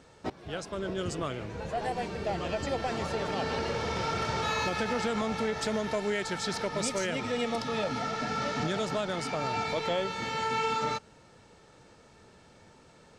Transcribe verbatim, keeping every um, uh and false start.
Ja z panem nie rozmawiam. Zadawaj pytania. Dlaczego pan nie chce rozmawiać? Dlatego, że montuje, przemontowujecie wszystko po Nic swojemu. Nigdy nie montujemy. Nie rozmawiam z panem. Okej. Okay.